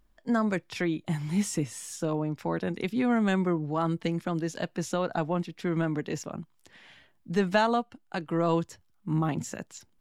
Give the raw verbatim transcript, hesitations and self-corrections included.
Number three, and this is so important. If you remember one thing from this episode, I want you to remember this one. Develop a growth mindset.